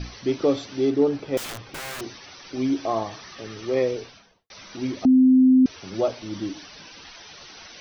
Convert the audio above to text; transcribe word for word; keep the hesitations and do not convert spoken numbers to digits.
because they don't care who we are and where we are and what we did.